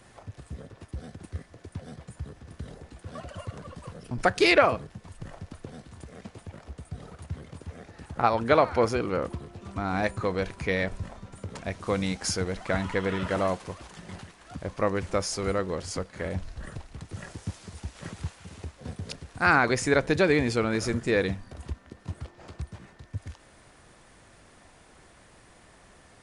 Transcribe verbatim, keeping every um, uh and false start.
Un taquino! Ah, il galoppo Silver. Ah, ecco perché è con X, perché anche per il galoppo è proprio il tasto per la corsa, ok. Ah, questi tratteggiati quindi sono dei sentieri.